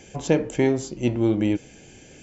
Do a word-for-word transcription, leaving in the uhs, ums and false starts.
concept fails, it will be